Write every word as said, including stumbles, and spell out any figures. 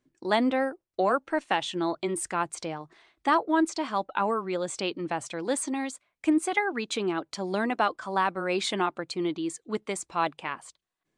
lender, or professional in Scottsdale that wants to help our real estate investor listeners, consider reaching out to learn about collaboration opportunities with this podcast.